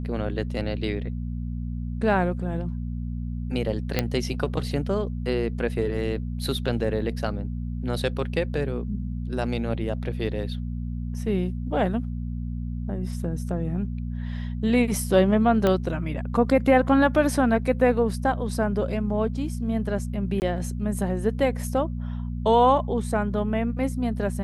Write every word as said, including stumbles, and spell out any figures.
que uno le tiene libre. Claro, claro. Mira, el treinta y cinco por ciento eh, prefiere suspender el examen. No sé por qué, pero la minoría prefiere eso. Sí, bueno, ahí está, está bien. Listo, ahí me mandó otra. Mira, coquetear con la persona que te gusta usando emojis mientras envías mensajes de texto o usando memes mientras